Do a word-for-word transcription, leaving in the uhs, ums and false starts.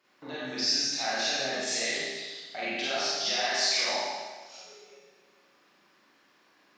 That missus Thatcher had said, I trust Jack Straw.